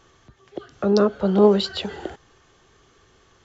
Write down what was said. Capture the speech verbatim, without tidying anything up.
анапа новости